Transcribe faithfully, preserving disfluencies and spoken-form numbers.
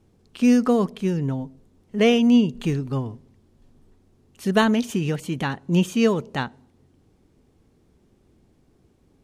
きゅうごきゅう のゼロにきゅうご 燕市吉田西太田